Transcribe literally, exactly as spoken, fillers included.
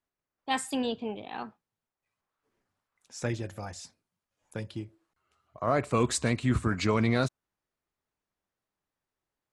Best thing you can do. Sage advice. Thank you. All right, folks. Thank you for joining us.